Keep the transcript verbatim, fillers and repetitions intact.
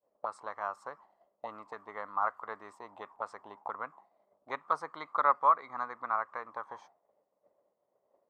Pass লেখা আছে, এই নিচের দিকে আমি মার্ক করে দিয়েছি। গেট পাসে ক্লিক করবেন। গেট পাসে ক্লিক করার পর এখানে দেখবেন আরেকটা ইন্টারফেস